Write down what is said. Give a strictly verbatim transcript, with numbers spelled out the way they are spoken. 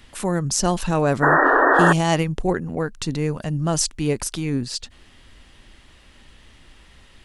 For himself, however, he had important work to do and must be excused.